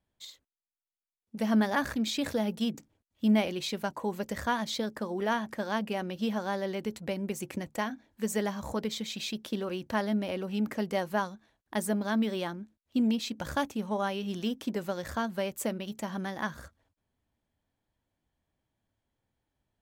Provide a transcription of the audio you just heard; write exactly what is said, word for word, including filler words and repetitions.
והמלאך המשיך להגיד, הנה אלישבע קרובתך אשר קראו לה כרגע מהי הרה ללדת בן בזקנתה, וזה לה החודש השישי כי לא יפלם מאלוהים כל דבר. אז אמרה מרים, הנני שפחת יהורה יהי לי כי דברך ויצא מאיתה המלאך.